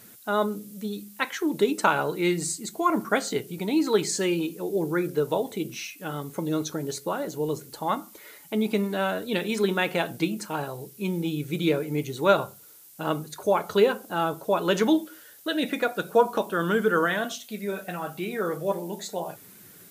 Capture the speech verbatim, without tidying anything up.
Um, the actual detail is, is quite impressive. You can easily see or read the voltage um, from the on-screen display as well as the time. And you can uh, you know, easily make out detail in the video image as well. Um, it's quite clear, uh, quite legible. Let me pick up the quadcopter and move it around just to give you an idea of what it looks like.